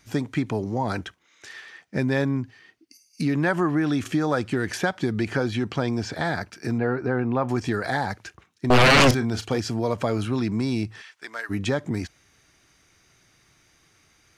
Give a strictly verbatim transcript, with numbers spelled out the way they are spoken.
think people want. And then you never really feel like you're accepted because you're playing this act, and they're they're in love with your act. And you're always in this place of, well, if I was really me, they might reject me.